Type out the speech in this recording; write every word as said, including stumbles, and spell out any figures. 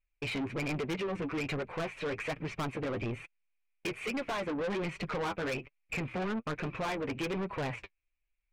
when individuals agree to requests or accept responsibilities. It signifies a willingness to cooperate, conform, or comply with a given request,